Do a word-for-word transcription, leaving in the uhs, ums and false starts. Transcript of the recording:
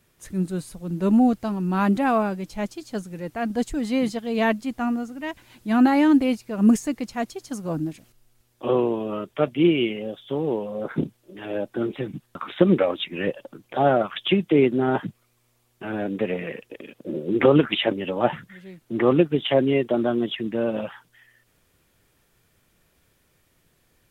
지금도 너무 땅 만자와 그 차치 쳐서 그래. 단 더초 제가 야지 땅서 그래. 양나양 대지가 묵스 그 차치 쳐서 오늘. 어, 다디 소 단신 섬다오 그래. 다 치때나 안드레 돌을 그 참여로 와. 돌을 그 참여 단단한 춘다.